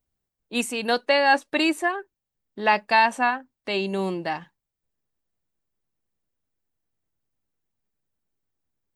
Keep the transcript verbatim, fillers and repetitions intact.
Y si no te das prisa, la casa te inunda.